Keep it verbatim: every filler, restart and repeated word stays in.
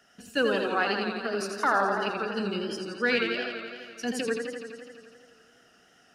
Thuin riding in Crow's car when they heard the news on the radio. Since it was